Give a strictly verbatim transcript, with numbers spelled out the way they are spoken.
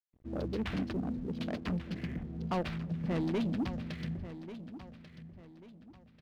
Folge findest du natürlich bei uns auch verlinkt.